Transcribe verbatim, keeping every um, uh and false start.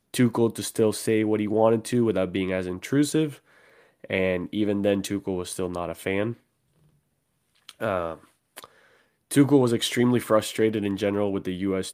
Tuchel to still say what he wanted to without being as intrusive. And even then, Tuchel was still not a fan. Uh, Tuchel was extremely frustrated in general with the U S